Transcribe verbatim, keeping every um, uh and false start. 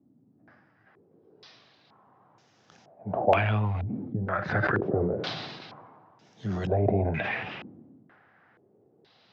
And while you're not separate from it, you're relating